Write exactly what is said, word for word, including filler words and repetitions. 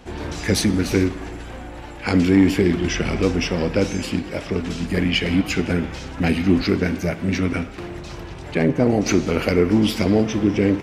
کسی مثل حمزه سیدالشهدا به شهادت رسید، افراد دیگری شهید شدن، مجروح شدن، زخمی شدن. جنگ تمام شد، بالاخره روز تمام شد و جنگ